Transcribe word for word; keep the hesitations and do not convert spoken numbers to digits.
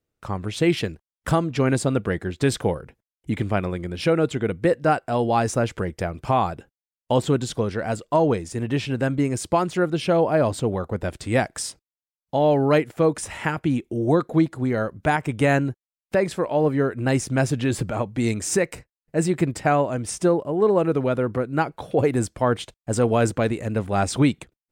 conversation. Come join us on the Breakers Discord. You can find a link in the show notes or go to bit.ly slash breakdownpod. Also a disclosure, as always, in addition to them being a sponsor of the show, I also work with F T X. All right, folks, happy work week. We are back again. Thanks for all of your nice messages about being sick. As you can tell, I'm still a little under the weather, but not quite as parched as I was by the end of last week.